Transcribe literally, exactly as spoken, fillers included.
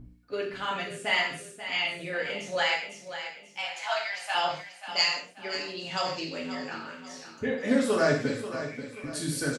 good common sense and your intellect and tell yourself that you're eating healthy when you're not. Here, here's what I think. Two cents.